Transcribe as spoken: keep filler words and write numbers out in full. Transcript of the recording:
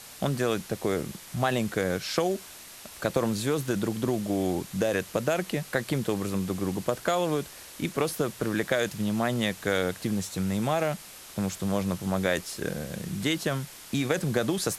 Он делает такое маленькое шоу, в котором звезды друг другу дарят подарки, каким-то образом друг друга подкалывают и просто привлекают внимание к активностям Неймара, потому что можно помогать детям. И в этом году